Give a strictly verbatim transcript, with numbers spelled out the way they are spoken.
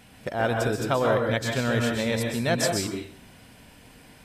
added to the Telerik Next Generation A S P NetSuite,